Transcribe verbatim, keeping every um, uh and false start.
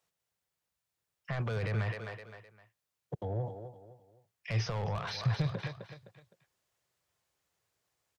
ห้าเบอร์ได้ไหมโอ้ไฮโซอ่ะ